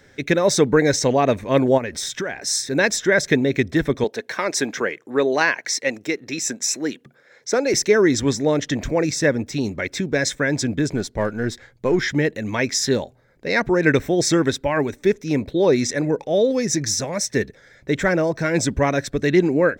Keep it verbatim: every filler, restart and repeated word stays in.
It can also bring us a lot of unwanted stress, and that stress can make it difficult to concentrate, relax, and get decent sleep. Sunday Scaries was launched in twenty seventeen by two best friends and business partners, Bo Schmidt and Mike Sill. They operated a full-service bar with fifty employees and were always exhausted. They tried all kinds of products, but they didn't work.